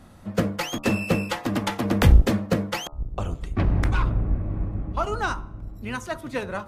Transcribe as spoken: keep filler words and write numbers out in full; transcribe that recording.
అరుంధి అరుణా నేను అసలు ఎక్స్పెక్ట్ చేయలేదురా.